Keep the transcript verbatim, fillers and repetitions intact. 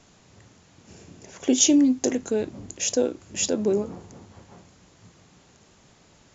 включи мне только что что было